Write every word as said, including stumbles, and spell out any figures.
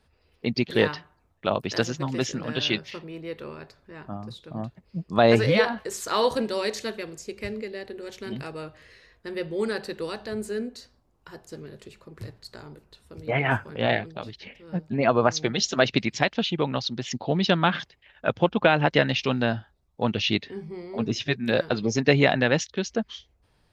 integriert, ja, glaube ich. Das, das ist, ist noch ein bisschen ein Unterschied. Familie dort, ja, ja, das stimmt. Ja. Weil also hier, er ist auch in Deutschland, wir haben uns hier kennengelernt in Deutschland, mhm. aber wenn wir Monate dort dann sind, hat, sind wir natürlich komplett da mit Familie. Ja, ja, ja, ja glaube ich. Äh, nee, aber was für mich zum Beispiel die Zeitverschiebung noch so ein bisschen komischer macht, äh, Portugal hat ja eine Stunde Unterschied. Mhm. Und ich finde, ja. also wir sind ja hier an der Westküste